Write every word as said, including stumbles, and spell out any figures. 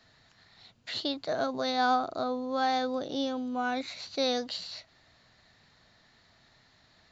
Peter will arrive in March sixth.